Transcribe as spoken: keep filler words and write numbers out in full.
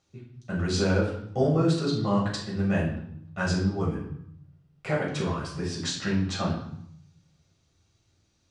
and reserve, almost as marked in the men as in the women, characterize this extreme type.